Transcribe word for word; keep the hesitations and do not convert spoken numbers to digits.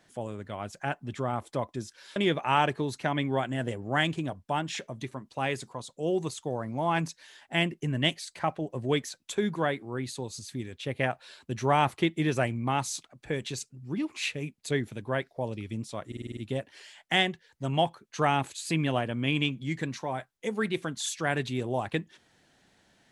Follow the guys at the Draft Doctors. Plenty of articles coming right now. They're ranking a bunch of different players across all the scoring lines. And in the next couple of weeks, two great resources for you to check out. The Draft Kit, it is a must purchase, real cheap too, for the great quality of insight you get. And the Mock Draft Simulator, meaning you can try every different strategy you like. And